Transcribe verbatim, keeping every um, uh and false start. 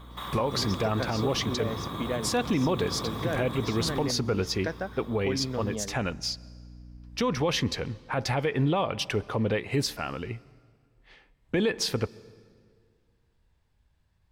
blogs in downtown Washington, it's certainly modest compared with the responsibility that weighs on its tenants. George Washington had to have it enlarged to accommodate his family. Billets for the